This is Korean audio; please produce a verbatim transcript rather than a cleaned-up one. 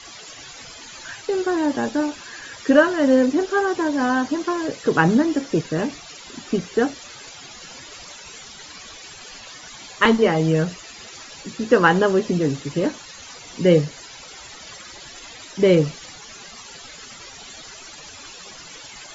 펜팔하다가 그러면은 펜팔하다가 펜팔 그 만난 적도 있어요? 직접? 아니 아니요. 직접 만나보신 적 있으세요? 네. 네.